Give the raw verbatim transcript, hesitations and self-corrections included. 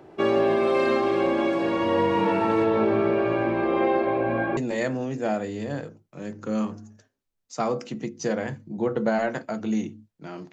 नया मूवीज आ रही है, एक साउथ की पिक्चर है, गुड बैड अगली नाम